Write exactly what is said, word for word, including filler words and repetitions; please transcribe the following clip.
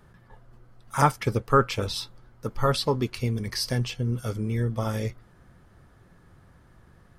After the purchase, the parcel became an extension of nearby